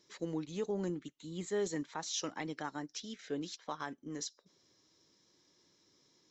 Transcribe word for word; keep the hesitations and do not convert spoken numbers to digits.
Formulierungen wie diese sind fast schon eine Garantie für nicht vorhandenes Problem.